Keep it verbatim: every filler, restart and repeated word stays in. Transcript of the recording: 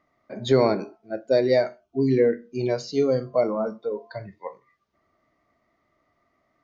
Joan Natalia Wheeler y nació en Palo Alto, California.